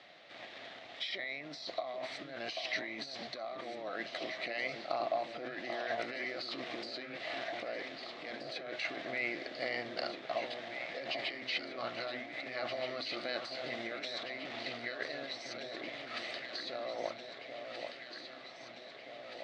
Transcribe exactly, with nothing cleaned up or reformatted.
chains off ministries dot org, okay? Uh, I'll put it here in the video so you can see, but get in touch with me and uh, I'll educate you on how you can have homeless events in your state, in your inner city. So